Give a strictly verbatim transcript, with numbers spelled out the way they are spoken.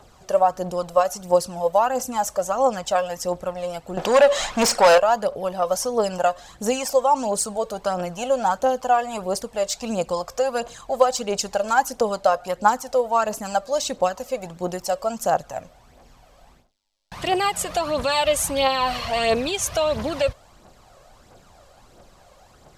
тривати до двадцять восьмого вересня, сказала начальниця управління культури міської ради Ольга Василиндра. За її словами, у суботу та неділю на Театральній виступлять шкільні колективи. Увечері чотирнадцятого та п'ятнадцятого вересня на площі Петефі відбудуться концерти. тринадцятого вересня місто буде